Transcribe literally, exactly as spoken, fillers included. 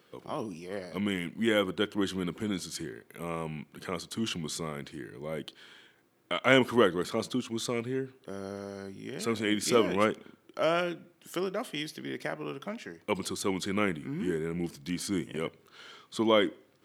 Oh, yeah. I mean, we have a Declaration of Independence is here. Um, the Constitution was signed here. Like, I, I am correct, right? The Constitution was signed here? Uh, yeah. seventeen eighty-seven, yeah. right? Uh, Philadelphia used to be the capital of the country. Up until seventeen ninety. Mm-hmm. Yeah, then it moved to D C. Yeah. Yep. So, like,